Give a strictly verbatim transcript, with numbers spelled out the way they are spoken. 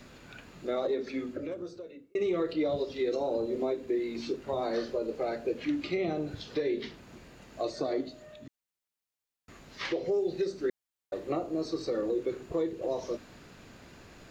Now, if you've never studied any archaeology at all, you might be surprised by the fact that you can date a site, the whole history, not necessarily, but quite often.